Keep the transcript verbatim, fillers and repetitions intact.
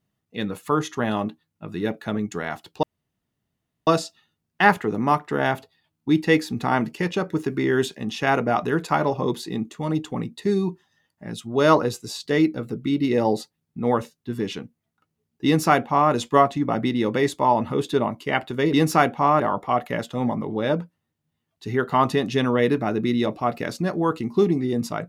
in the first round of the upcoming draft. Plus, after the mock draft, we take some time to catch up with the Bears and chat about their title hopes in twenty twenty-two, as well as the state of the B D L's North Division. The Inside Pod is brought to you by B D O Baseball and hosted on Captivate. The Inside Pod, our podcast home on the web. To hear content generated by the B D O Podcast Network, including the Inside